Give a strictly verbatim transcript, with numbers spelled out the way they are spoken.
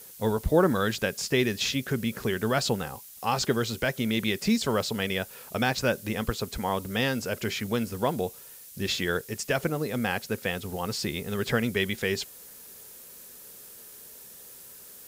A report emerged that stated she could be cleared to wrestle now. Asuka versus Becky may be a tease for WrestleMania, a match that the Empress of Tomorrow demands after she wins the Rumble this year. It's definitely a match that fans would want to see, and the returning babyface